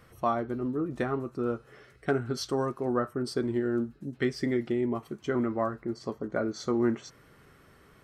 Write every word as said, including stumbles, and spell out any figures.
five, and I'm really down with the kind of historical reference in here, and basing a game off of Joan of Arc and stuff like that is so interesting.